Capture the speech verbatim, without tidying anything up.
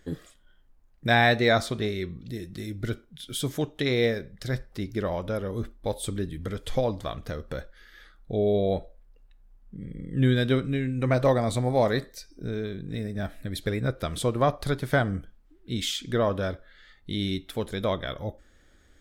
Mm. Nej, det är alltså det är, det, det är brut- så fort det är trettio grader och uppåt så blir det ju brutalt varmt här uppe. Och nu när du, nu, de här dagarna som har varit eh, när vi spelar in detta, så det var trettiofem-ish grader i två, tre dagar. Och